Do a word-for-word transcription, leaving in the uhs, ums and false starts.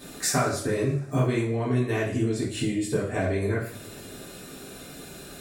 ex-husband of a woman that he was accused of having an affair